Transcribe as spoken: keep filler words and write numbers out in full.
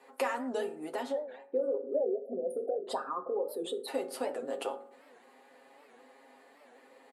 干的鱼，但是有有的鱼可能是被炸过，所以是脆脆的那种。